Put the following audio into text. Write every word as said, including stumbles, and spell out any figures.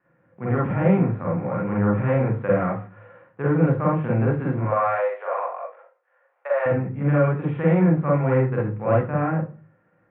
When you're paying someone, when you're paying a staff, there's an assumption, this is my job. And, you know, it's a shame in some ways that it's like that,